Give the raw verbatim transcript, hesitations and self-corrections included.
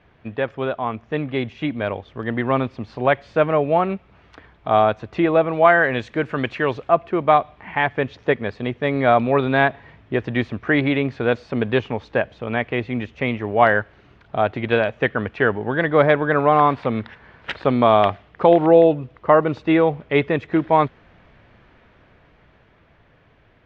in depth with it on thin gauge sheet metals. We're going to be running some Select seven oh one. Uh, it's a T eleven wire, and it's good for materials up to about half inch thickness. Anything uh, more than that, you have to do some preheating, so that's some additional steps. So in that case, you can just change your wire uh, to get to that thicker material. But we're going to go ahead, we're going to run on some, some uh, cold rolled carbon steel eighth inch coupon.